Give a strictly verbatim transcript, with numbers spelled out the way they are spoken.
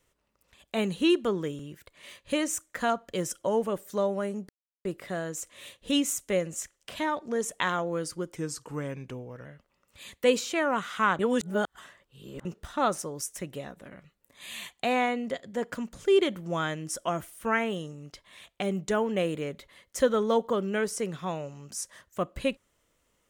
And he believed his cup is overflowing because he spends countless hours with his granddaughter. They share a hobby. It was the puzzles together. And the completed ones are framed and donated to the local nursing homes for pictures.